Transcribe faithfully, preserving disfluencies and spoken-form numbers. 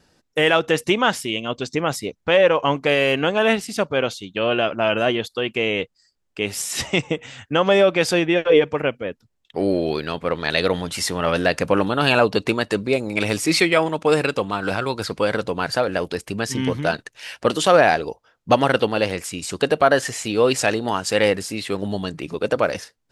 El autoestima sí, en autoestima sí, pero aunque no en el ejercicio, pero sí, yo la, la verdad yo estoy que, que sí, no me digo que soy Dios y es por respeto. Uy, no, pero me alegro muchísimo, la verdad, que por lo menos en la autoestima estés bien. En el ejercicio ya uno puede retomarlo, es algo que se puede retomar, ¿sabes? La autoestima es Ujú. importante. Pero tú sabes algo, vamos a retomar el ejercicio. ¿Qué te parece si hoy salimos a hacer ejercicio en un momentico? ¿Qué te parece?